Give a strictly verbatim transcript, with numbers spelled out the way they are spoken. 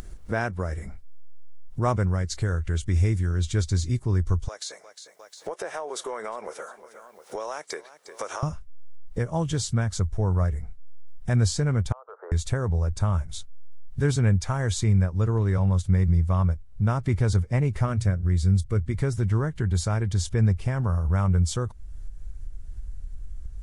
Bad writing. Robin Wright's character's behavior is just as equally perplexing. What the hell was going on with her? Well acted, but huh? It all just smacks of poor writing. And the cinematography is terrible at times. There's an entire scene that literally almost made me vomit, not because of any content reasons but because the director decided to spin the camera around in circles.